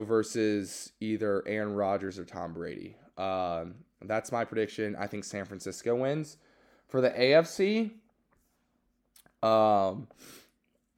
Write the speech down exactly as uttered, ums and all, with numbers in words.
versus either Aaron Rodgers or Tom Brady. Um, that's my prediction. I think San Francisco wins. For the A F C, um,